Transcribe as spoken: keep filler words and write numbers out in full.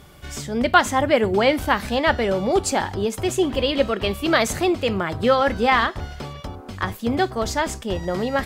Son de pasar vergüenza ajena, pero mucha. Y este es increíble porque encima es gente mayor ya, haciendo cosas que no me imagino.